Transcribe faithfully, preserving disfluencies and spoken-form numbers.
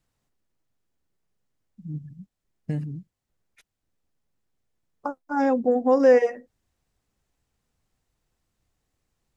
Uhum. Uhum. Ah, é um bom rolê.